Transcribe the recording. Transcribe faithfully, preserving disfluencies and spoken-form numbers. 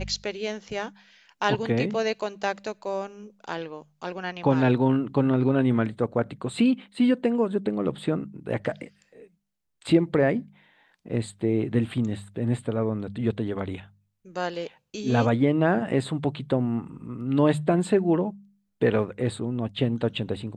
experiencia algún Ok. tipo de contacto con algo, algún Con animal. algún, con algún animalito acuático. Sí, sí, yo tengo, yo tengo la opción de acá. eh, eh, Siempre hay este delfines en este lado donde yo te llevaría. Vale, La y ballena es un poquito, mm, no es tan seguro, pero es un ochenta ochenta y cinco